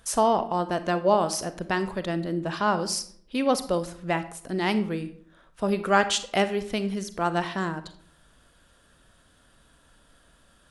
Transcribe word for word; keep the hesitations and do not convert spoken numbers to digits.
saw all that there was at the banquet and in the house, he was both vexed and angry, for he grudged everything his brother had.